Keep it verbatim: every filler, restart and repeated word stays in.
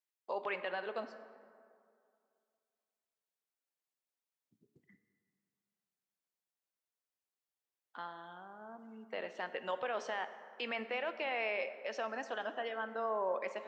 ¿O por internet lo conoces? Ah, interesante. No, pero o sea, y me entero que, o sea, un venezolano está llevando ese